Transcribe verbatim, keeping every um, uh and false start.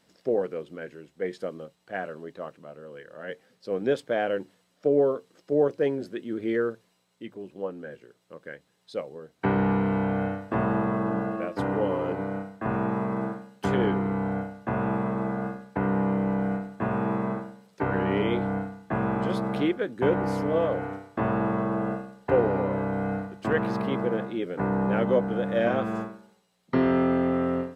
four of those measures based on the pattern we talked about earlier, all right? So in this pattern, four, four things that you hear equals one measure, okay? So we're, that's one, two, three, just keep it good and slow, four, the trick is keeping it even. Now go up to the F,